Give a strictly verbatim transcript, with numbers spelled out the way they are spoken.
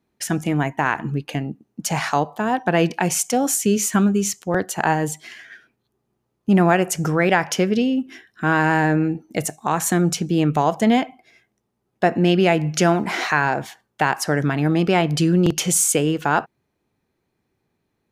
something like that, and we can, to help that. But I, I still see some of these sports as, you know what, it's a great activity. Um, it's awesome to be involved in it, but maybe I don't have that sort of money, or maybe I do need to save up